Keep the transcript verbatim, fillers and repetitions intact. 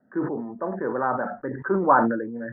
คือผมต้องเสียเวลาแบบเป็นครึ่งวันอะไรอย่างงี้ไหม